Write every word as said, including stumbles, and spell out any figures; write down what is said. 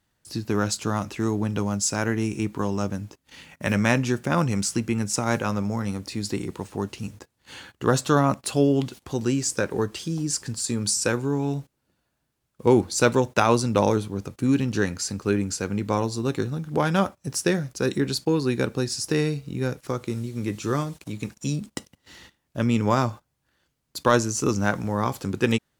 to the restaurant through a window on Saturday, April eleventh, and a manager found him sleeping inside on the morning of Tuesday, April fourteenth. The restaurant told police that Ortiz consumed several, oh, several thousand dollars worth of food and drinks, including seventy bottles of liquor. Like, why not? It's there. It's at your disposal. You got a place to stay. You got fucking, you can get drunk. You can eat. I mean, wow. I'm surprised this doesn't happen more often. But then